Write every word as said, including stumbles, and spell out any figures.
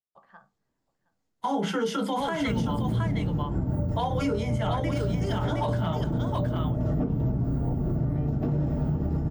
哦，是是做菜那个吗？做菜那个吗？哦，我有印象，那个有印象，很好看，很好看。